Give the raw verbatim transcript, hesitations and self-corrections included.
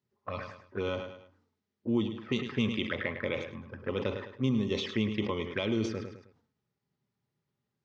azt úgy fényképeken keresztül mutatja be. Tehát minden egyes fénykép, amit lelősz,